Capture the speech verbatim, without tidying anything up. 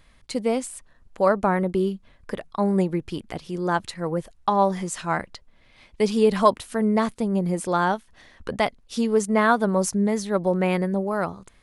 To this, poor Barnaby could only repeat that he loved her with all his heart, that he had hoped for nothing in his love, but that he was now the most miserable man in the world.